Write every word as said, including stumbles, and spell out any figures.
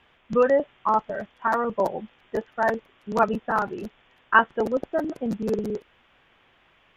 Buddhist author Tara Gold describes wabi-sabi as the wisdom and beauty